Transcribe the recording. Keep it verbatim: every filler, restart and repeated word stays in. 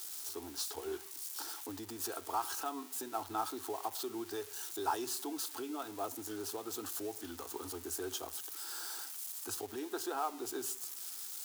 zumindest toll. Und die, die sie erbracht haben, sind auch nach wie vor absolute Leistungsbringer, im wahrsten Sinne des Wortes, und Vorbilder für unsere Gesellschaft. Das Problem, das wir haben, das ist,